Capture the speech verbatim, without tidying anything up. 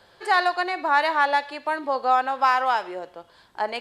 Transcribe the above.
ચાલકોને ભારે હાલાકી પણ ભોગવવાનો વારો આવ્યો હતો અને